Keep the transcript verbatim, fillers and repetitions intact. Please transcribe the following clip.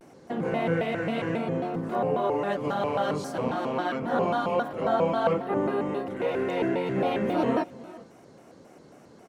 For the Son of God.